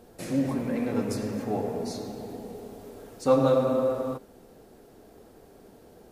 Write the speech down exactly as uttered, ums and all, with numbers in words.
Buch im engeren Sinn vor uns, sondern